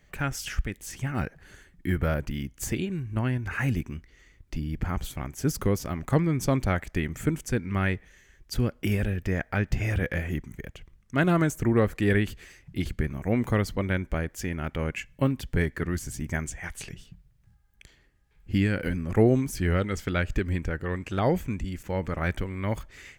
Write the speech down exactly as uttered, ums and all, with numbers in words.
Podcast-Spezial über die zehn neuen Heiligen, die Papst Franziskus am kommenden Sonntag, dem fünfzehnten Mai, zur Ehre der Altäre erheben wird. Mein Name ist Rudolf Gehrig, ich bin Rom-Korrespondent bei C N A Deutsch und begrüße Sie ganz herzlich. Hier in Rom, Sie hören es vielleicht im Hintergrund, laufen die Vorbereitungen noch.